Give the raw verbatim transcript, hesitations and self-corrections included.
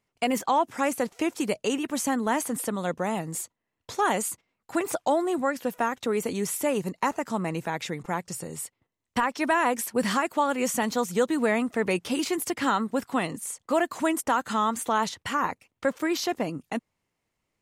And is all priced at fifty to eighty percent less than similar brands. Plus, Quince only works with factories that use safe and ethical manufacturing practices. Pack your bags with high-quality essentials you'll be wearing for vacations to come with Quince. Go to quince dot com slash pack for free shipping. And